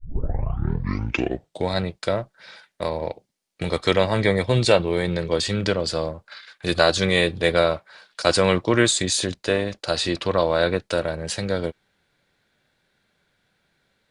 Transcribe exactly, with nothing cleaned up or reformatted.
도 없고 하니까 어 뭔가 그런 환경에 혼자 놓여 있는 것이 힘들어서 이제 나중에 내가 가정을 꾸릴 수 있을 때 다시 돌아와야겠다라는 생각을